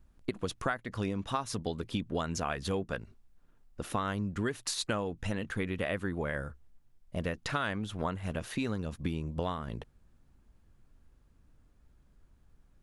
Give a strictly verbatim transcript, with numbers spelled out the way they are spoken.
It was practically impossible to keep one's eyes open. The fine drift snow penetrated everywhere, and at times one had a feeling of being blind.